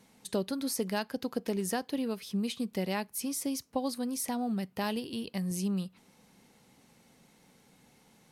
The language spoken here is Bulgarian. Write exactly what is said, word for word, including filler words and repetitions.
Защото до сега като катализатори в химичните реакции са използвани само метали и ензими.